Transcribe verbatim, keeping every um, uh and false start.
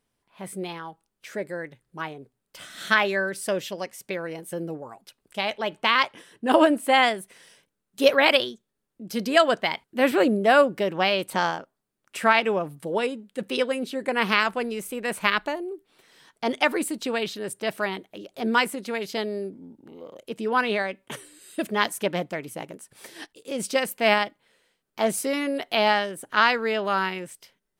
has now triggered my entire social experience in the world. Okay? Like that, no one says, get ready to deal with it. There's really no good way to try to avoid the feelings you're going to have when you see this happen. And every situation is different. In my situation, if you want to hear it, if not, skip ahead thirty seconds. It's just that as soon as I realized